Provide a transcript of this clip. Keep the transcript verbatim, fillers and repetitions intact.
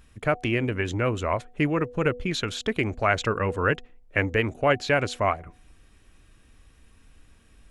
cut the end of his nose off, he would have put a piece of sticking plaster over it and been quite satisfied.